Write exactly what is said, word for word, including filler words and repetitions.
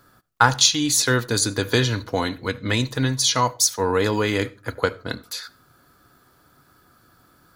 Atchee served as a division point with maintenance shops for railway equipment.